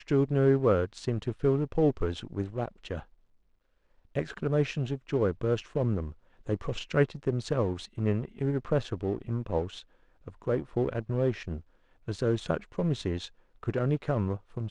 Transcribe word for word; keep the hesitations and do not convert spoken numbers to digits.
Extraordinary words seemed to fill the paupers with rapture. Exclamations of joy burst from them. They prostrated themselves in an irrepressible impulse of grateful admiration, as though such promises could only come from